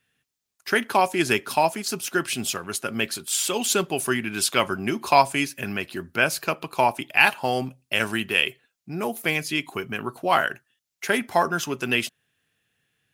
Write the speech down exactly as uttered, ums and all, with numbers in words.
Trade Coffee is a coffee subscription service that makes it so simple for you to discover new coffees and make your best cup of coffee at home every day. No fancy equipment required. Trade partners with the nation.